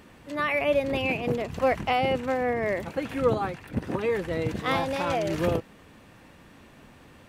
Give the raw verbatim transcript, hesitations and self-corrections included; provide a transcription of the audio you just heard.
Not right in there in forever. I think you were like Claire's age last I know. time you wrote.